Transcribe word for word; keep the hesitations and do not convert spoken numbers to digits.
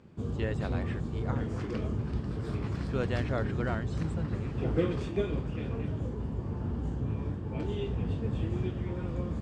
接下来是第二次，这件事儿是个让人心酸的。